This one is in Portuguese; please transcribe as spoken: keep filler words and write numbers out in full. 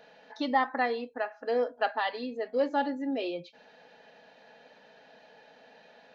Aqui dá para ir para Fran para Paris, é duas horas e meia de